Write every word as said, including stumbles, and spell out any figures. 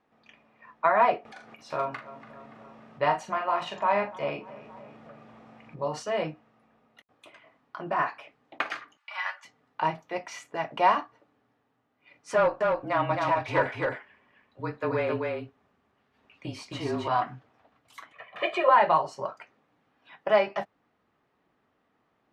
Alright, so that's my Lashify update. We'll see. I'm back. And I fixed that gap. So, so now I'm much happier here with the way, the way these two, um, the two eyeballs look. But I... I